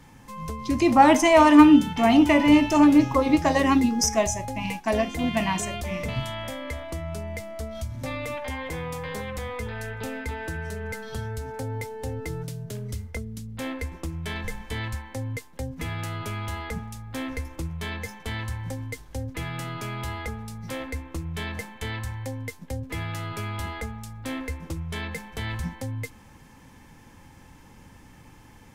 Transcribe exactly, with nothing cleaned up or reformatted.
क्योंकि बर्ड्स है और हम ड्राइंग कर रहे हैं तो हमें कोई भी कलर हम यूज़ कर सकते हैं, कलरफुल बना सकते हैं।